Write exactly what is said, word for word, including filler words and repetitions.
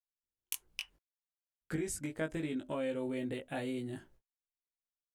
Chris gi Kathrine ohero wende ahinya.